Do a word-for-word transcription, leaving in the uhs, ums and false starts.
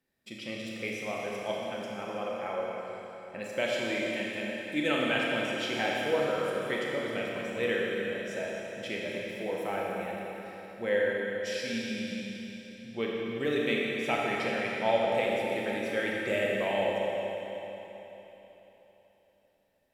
She changes pace a lot. There's oftentimes not a lot of power. And especially, and, and even on the match points that she had for her, for Krejcikova's match points later in the set, and she had, I think, four or five in the end, where she would really make Sakkari generate all the pace, give her these very dead balls.